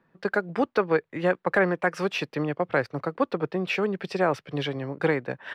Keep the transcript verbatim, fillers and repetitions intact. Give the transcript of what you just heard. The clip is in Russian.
Ты как будто бы, я, по крайней мере, так звучит, ты меня поправь, но как будто бы ты ничего не потеряла с понижением грейда.